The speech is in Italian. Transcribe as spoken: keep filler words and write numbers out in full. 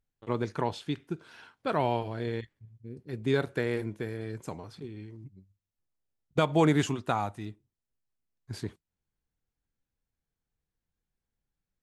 quello del CrossFit, però è, è divertente, insomma, sì, dà buoni risultati. Sì.